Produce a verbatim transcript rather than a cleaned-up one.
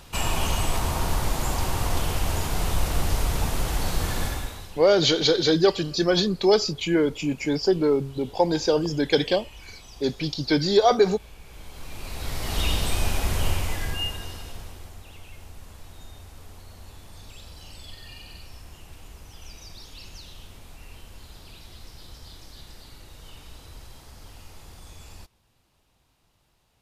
Ouais, j'a- j'a- j'allais dire, tu t'imagines, toi, si tu, euh, tu, tu essaies de, de prendre les services de quelqu'un et puis qui te dit, ah, ben vous.